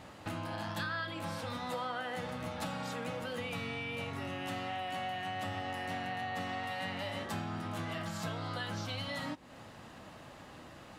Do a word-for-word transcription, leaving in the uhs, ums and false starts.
I need someone to believe in. There's so much in